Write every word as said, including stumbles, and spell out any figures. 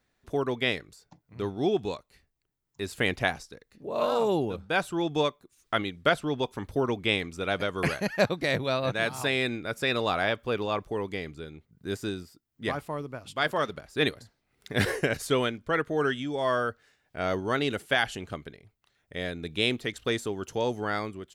Portal Games. The rule book is fantastic. Whoa. The best rule book, I mean, best rule book from Portal Games that I've ever read. Okay, well. And that's wow. saying that's saying a lot. I have played a lot of Portal games, and this is, yeah. By far the best. By far the best. Anyways. So in Pret-a-Porter, you are uh, running a fashion company, and the game takes place over twelve rounds, which